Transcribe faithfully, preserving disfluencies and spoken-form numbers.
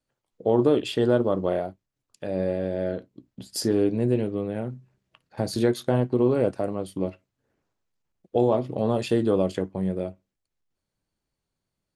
Orada şeyler var bayağı. Ee, sı- Ne deniyordu ona ya? Ha, sıcak su kaynakları oluyor ya, termal sular. O var. Ona şey diyorlar Japonya'da.